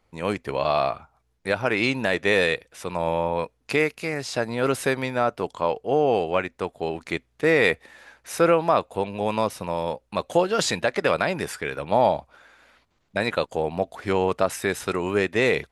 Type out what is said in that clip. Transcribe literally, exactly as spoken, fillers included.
においては、やはり院内で、その、経験者によるセミナーとかを割とこう受けて、それをまあ今後のその、まあ向上心だけではないんですけれども、何かこう目標を達成する上で、